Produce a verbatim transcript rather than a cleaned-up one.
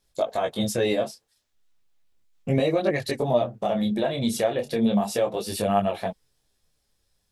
ca- cada quince días. Y me di cuenta que estoy como, para mi plan inicial, estoy demasiado posicionado en Argentina.